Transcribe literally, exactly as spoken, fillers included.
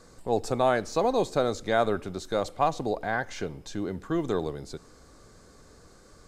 Well, tonight, some of those tenants gathered to discuss possible action to improve their living situation.